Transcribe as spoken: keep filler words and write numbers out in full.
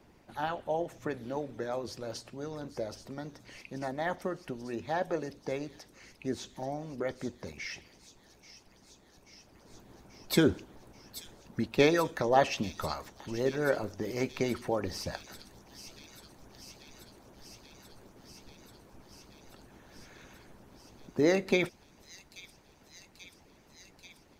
Alfred Nobel's last will and testament in an effort to rehabilitate his own reputation. Two. Mikhail Kalashnikov, creator of the A K forty-seven. The A K